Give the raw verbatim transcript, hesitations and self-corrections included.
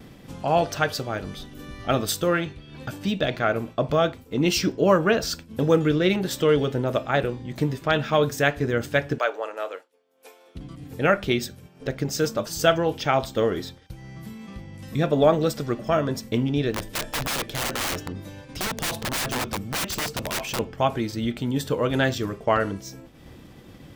all types of items. Another story, a feedback item, a bug, an issue, or a risk. And when relating the story with another item, you can define how exactly they're affected by one another. In our case, that consists of several child stories. You have a long list of requirements and you need an effective accounting system. TeamPulse provides you with a rich list of optional properties that you can use to organize your requirements.